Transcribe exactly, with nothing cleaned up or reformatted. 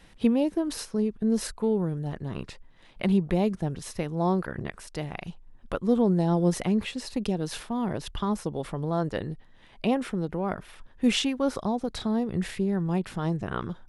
He made them sleep in the schoolroom that night, and he begged them to stay longer next day. But little Nell was anxious to get as far as possible from London, and from the dwarf, who she was all the time in fear might find them.